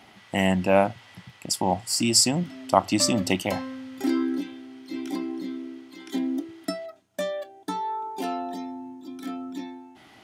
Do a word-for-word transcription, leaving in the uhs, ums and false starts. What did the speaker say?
And uh, I guess we'll see you soon. Talk to you soon. Take care.